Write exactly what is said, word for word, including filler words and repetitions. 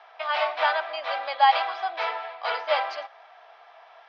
हर इंसान अपनी जिम्मेदारी को समझे और उसे अच्छे